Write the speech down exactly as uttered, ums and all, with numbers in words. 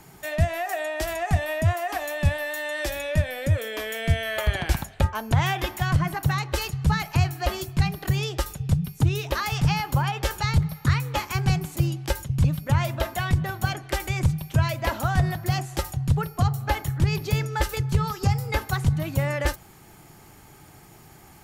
America has a package for every country. C I A, World Bank and M N C. If bribe don't work, destroy the whole place. Put puppet regime with you in first year.